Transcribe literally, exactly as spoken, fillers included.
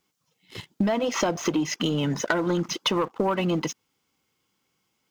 Many subsidy schemes are linked to reporting and